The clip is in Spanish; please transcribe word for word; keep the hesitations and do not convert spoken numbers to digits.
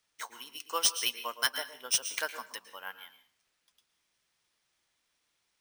y jurídicos de importancia filosófica contemporánea.